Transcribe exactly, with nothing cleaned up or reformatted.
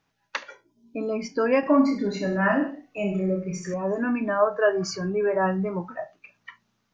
En la historia constitucional, entre lo que se ha denominado tradición liberal democrática.